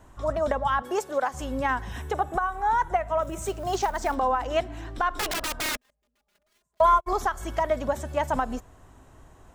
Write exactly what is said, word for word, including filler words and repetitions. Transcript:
Ini udah mau habis durasinya. Cepet banget deh kalau Bisik nih Shahnaz yang bawain. Tapi gak apa-apa. Selalu saksikan dan juga setia sama Bisik.